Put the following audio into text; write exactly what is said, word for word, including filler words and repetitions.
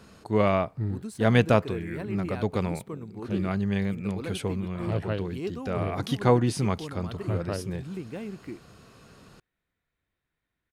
僕は辞めたという、なんかどっかの国のアニメの巨匠のようなことを言っていた秋カウリスマキ監督がですね、